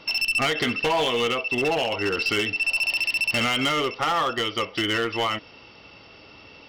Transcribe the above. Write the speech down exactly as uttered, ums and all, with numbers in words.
I can follow it up the wall here, see? And I know the power goes up through there is why I'm